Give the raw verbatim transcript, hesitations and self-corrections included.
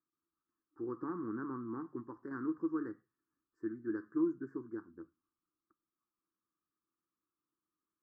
Pour autant, mon amendement comportait un autre volet, celui de la clause de sauvegarde.